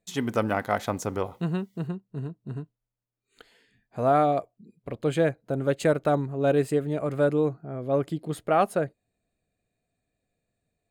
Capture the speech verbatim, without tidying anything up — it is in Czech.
že by tam nějaká šance byla. Uh-huh, uh-huh, uh-huh. Hele, protože ten večer tam Larry zjevně odvedl velký kus práce.